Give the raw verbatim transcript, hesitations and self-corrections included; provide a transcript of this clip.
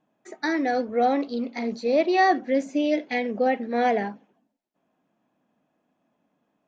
Plants are now grown in Algeria, Brazil, and Guatemala.